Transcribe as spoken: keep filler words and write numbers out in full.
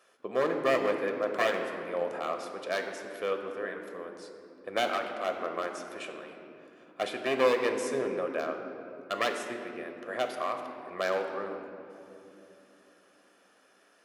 But morning brought with it my parting from the old house, which Agnes had filled with her influence, and that occupied my mind sufficiently. I should be there again soon, no doubt. I might sleep again, perhaps often, in my old room.